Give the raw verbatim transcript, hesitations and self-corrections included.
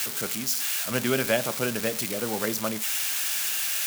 for cookies. I'm going to do an event. I'll put an event together. We'll raise money.